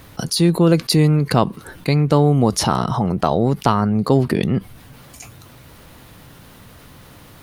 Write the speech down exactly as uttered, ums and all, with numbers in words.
朱古力磚及京都抹茶紅豆蛋糕卷